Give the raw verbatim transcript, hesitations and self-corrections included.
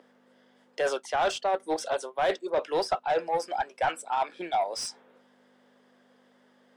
Der Sozialstaat wuchs also weit über bloße Almosen an die ganz Armen hinaus.